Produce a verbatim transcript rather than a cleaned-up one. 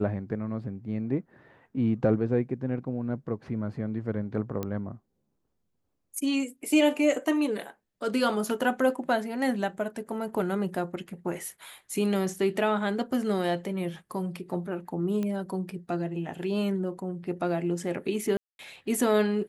la gente no nos entiende y tal vez hay que tener como una aproximación diferente al problema. Sí, sino que también, o digamos, otra preocupación es la parte como económica, porque pues si no estoy trabajando, pues no voy a tener con qué comprar comida, con qué pagar el arriendo, con qué pagar los servicios. Y son